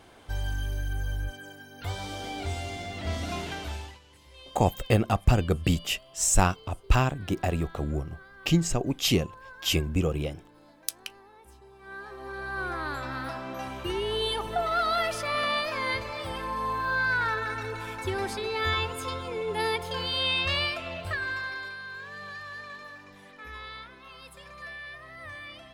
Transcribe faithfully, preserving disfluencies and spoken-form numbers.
Koth en apar gabich sa apar gi ariyo kawuono. Kiny sa uchiel chieng' biro rieny.